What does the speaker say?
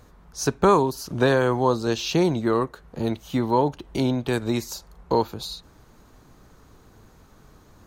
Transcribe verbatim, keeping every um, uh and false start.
Suppose there was a Shane York and he walked into this office.